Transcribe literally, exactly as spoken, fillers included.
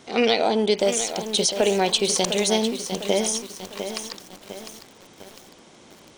I'm gonna go ahead and do this, just putting my two centers in, like this.